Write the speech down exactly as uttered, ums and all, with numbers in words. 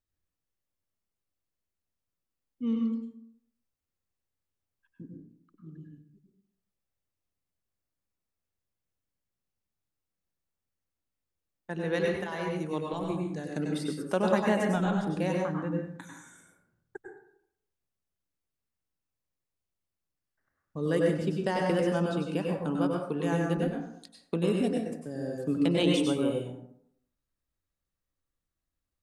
إمم. خلّي بالِك ده عادي والله، ده كانوا بيفطروا حاجة اسمها مرجان عندنا. والله كان في بتاعة كده اسمها مرجان، وكانوا بقى في الكلية عندنا، كليتنا كانت في مكان نائي شوية يعني.